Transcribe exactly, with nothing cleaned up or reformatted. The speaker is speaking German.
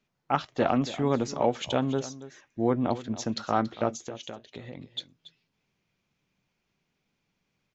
Acht der Anführer des Aufstandes wurden auf dem zentralen Platz der Stadt gehängt.